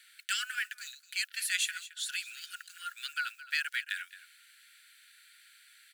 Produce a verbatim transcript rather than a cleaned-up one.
Tournament కు కీర్తిశేషులు శ్రీ మోహన్ కుమార్ మంగళం పేరు పెట్టారు.